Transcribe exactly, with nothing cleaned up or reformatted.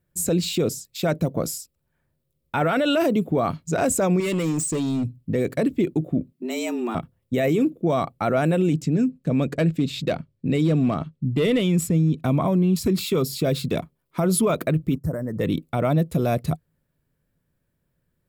Celsius sha takwas. A ranar Lahadi kuwa za a samu yanayin sanyi daga ƙarfe uku na yamma, yayin kuwa a ranar Litinin kamar ƙarfe shida na yamma da yanayin sanyi a ma'aunin Celsius sha shida har zuwa ƙarfe tara na dare a ranar Talata.